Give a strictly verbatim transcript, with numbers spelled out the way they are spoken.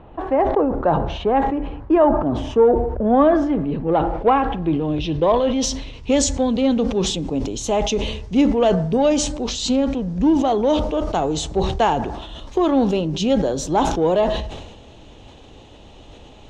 A fé foi o carro-chefe e alcançou onze vírgula quatro bilhões de dólares, respondendo por cinquenta e sete vírgula dois por cento do valor total exportado. Foram vendidas lá fora